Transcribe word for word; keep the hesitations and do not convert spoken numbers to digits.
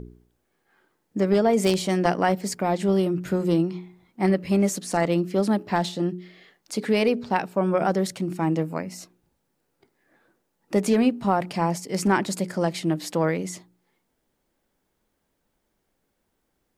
The realization that life is gradually improving and the pain is subsiding fuels my passion to create a platform where others can find their voice. The Dear Me podcast is not just a collection of stories.